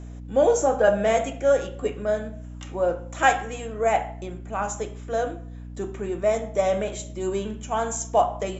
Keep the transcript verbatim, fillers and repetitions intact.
Most of the medical equipment were tightly wrapped in plastic film to prevent damage during transportation.